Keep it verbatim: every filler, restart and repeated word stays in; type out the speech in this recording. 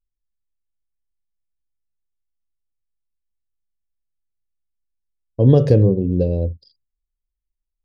هما كانوا ال-